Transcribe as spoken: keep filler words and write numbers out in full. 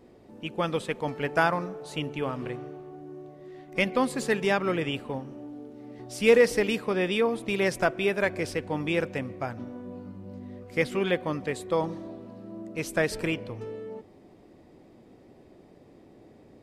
y cuando se completaron, sintió hambre. Entonces el diablo le dijo: si eres el Hijo de Dios, dile a esta piedra que se convierta en pan. Jesús le contestó: está escrito,